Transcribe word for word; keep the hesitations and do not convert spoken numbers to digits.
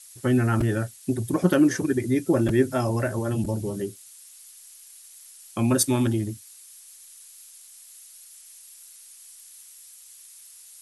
الفاينل عامل ايه ده؟ انتوا بتروحوا تعملوا شغل بايديكم ولا بيبقى ورقه وقلم برضه ولا ايه؟ امال اسمه عمل ايه دي؟